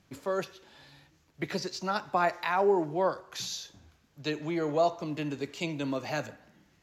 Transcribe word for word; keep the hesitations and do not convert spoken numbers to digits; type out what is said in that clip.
First, because it's not by our works that we are welcomed into the kingdom of heaven.